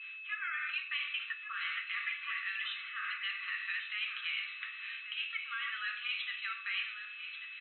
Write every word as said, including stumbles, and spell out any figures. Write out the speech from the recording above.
Here are a few basic supplies that every pet owner should have in their pet first aid kit. Keep in mind the location of your base location.